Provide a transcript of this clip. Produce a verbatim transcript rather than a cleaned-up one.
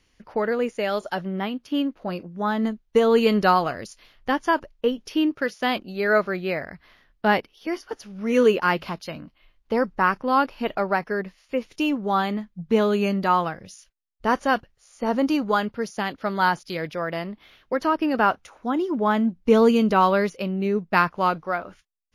quarterly sales of nineteen point one billion dollars. That's up eighteen percent year over year. But here's what's really eye-catching. Their backlog hit a record fifty-one billion dollars. That's up seventy-one percent from last year, Jordan. We're talking about twenty-one billion dollars in new backlog growth.